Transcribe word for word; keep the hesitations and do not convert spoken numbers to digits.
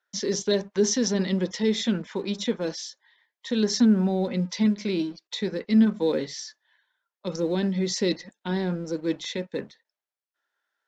is that this is an invitation for each of us to listen more intently to the inner voice of the one who said, I am the Good Shepherd.